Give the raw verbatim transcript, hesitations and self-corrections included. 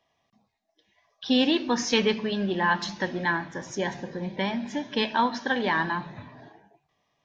Kiri possiede quindi la cittadinanza sia statunitense che australiana.